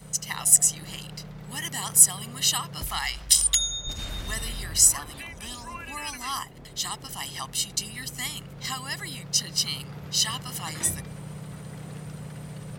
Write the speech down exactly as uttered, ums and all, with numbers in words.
tasks you hate. What about selling with Shopify? Whether you're selling a little or a lot, Shopify helps you do your thing, however you cha-ching. Shopify is the